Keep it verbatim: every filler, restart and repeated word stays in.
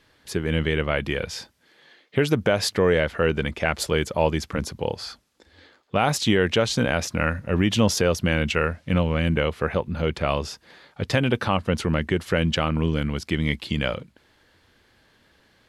of innovative ideas. Here's the best story I've heard that encapsulates all these principles. Last year, Justin Essner, a regional sales manager in Orlando for Hilton Hotels, attended a conference where my good friend John Ruhlin was giving a keynote.